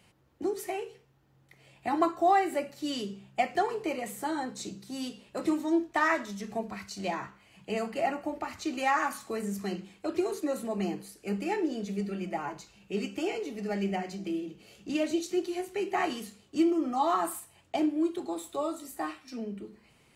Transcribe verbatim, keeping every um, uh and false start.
Não sei. É uma coisa que é tão interessante que eu tenho vontade de compartilhar. Eu quero compartilhar as coisas com ele. Eu tenho os meus momentos, eu tenho a minha individualidade, ele tem a individualidade dele. E a gente tem que respeitar isso. E no nós é muito gostoso estar junto.